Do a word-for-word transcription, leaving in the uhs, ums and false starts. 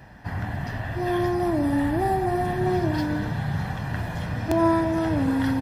La la la la la la la la la la.